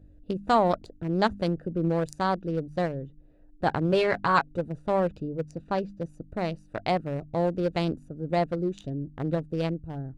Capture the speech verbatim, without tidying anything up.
He thought, and nothing could be more sadly absurd, that a mere act of authority would suffice to suppress for ever all the events of the Revolution and of the Empire.